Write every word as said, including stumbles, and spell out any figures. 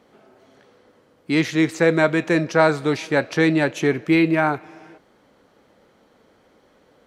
Jeśli chcemy, aby ten czas doświadczenia cierpienia